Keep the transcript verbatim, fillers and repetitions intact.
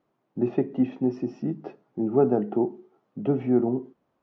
L'effectif nécessite une voix d'alto, deux violons